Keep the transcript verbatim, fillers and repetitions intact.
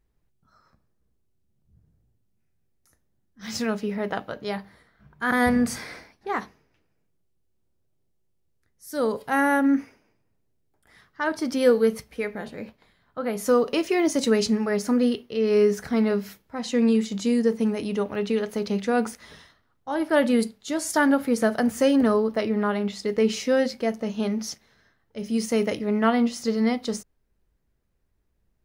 I don't know if you heard that, but yeah. And yeah. So, um, how to deal with peer pressure. Okay, so if you're in a situation where somebody is kind of pressuring you to do the thing that you don't want to do, let's say take drugs, all you've got to do is just stand up for yourself and say no, that you're not interested. They should get the hint. If you say that you're not interested in it, just